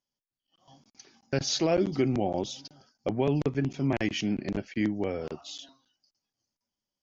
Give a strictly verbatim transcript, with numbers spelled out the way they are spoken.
Their slogan was "A world of information in a few words".